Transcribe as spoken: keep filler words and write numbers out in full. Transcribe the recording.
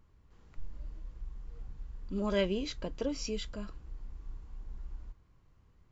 муравьишка трусишка